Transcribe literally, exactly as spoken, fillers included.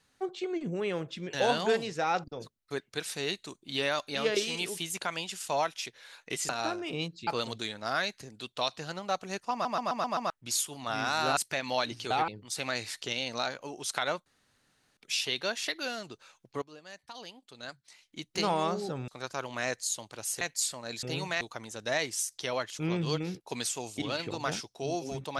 um time ruim, é um time Não, organizado. per- perfeito. E é, e é E um aí, time o- fisicamente forte. Esse exatamente. reclamo do United, do Tottenham não dá pra reclamar. Bissouma, Exato. pé mole que eu não sei mais quem lá, o- os caras chega chegando. O problema é talento, né? E tem Nossa, o contrataram o Madison pra ser Madison, né? Eles têm o Madison, camisa dez, que é o articulador, uhum. começou Ele voando, joga machucou, voltou